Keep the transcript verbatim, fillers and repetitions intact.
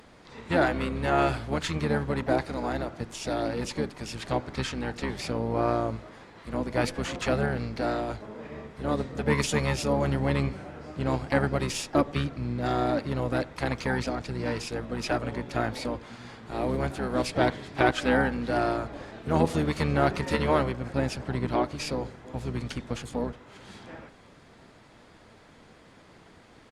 Yeah, I mean, uh, once you can get everybody back in the lineup, it's uh, it's good because there's competition there too. So, um, you know, the guys push each other, and uh, you know, the, the biggest thing is though when you're winning, you know, everybody's upbeat, and uh, you know that kind of carries onto the ice. Everybody's having a good time. So, uh, we went through a rough patch there, and uh, you know, hopefully we can uh, continue on. We've been playing some pretty good hockey, so hopefully we can keep pushing forward.